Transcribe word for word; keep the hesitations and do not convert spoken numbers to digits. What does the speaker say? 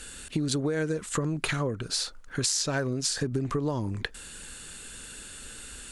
He was aware that from cowardice, her silence had been prolonged.